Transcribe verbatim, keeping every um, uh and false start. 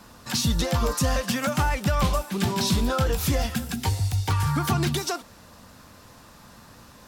She dey hotel, you know I don't open. She know the fear. Before the get